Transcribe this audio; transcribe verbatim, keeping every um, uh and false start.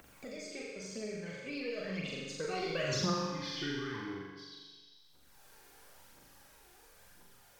The district was served by three rail engines provided by the Southeastern Railways.